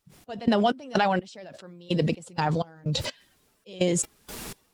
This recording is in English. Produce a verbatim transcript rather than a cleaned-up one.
But then the one thing that I wanted to share that for me, the biggest thing I've learned is